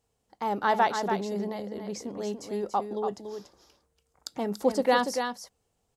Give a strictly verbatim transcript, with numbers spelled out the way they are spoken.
Um, I've um, actually I've been actually using it recently, recently to, to upload, upload um, photographs. Um, photographs